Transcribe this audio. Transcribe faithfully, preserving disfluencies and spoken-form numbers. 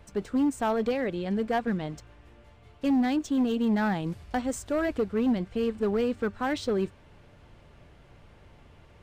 between Solidarity and the government. In nineteen eighty-nine, a historic agreement paved the way for partially